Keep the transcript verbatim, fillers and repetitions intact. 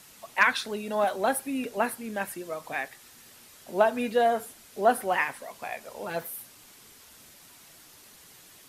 Actually, you know what? Let's be let's be messy real quick. Let me just let's laugh real quick. Let's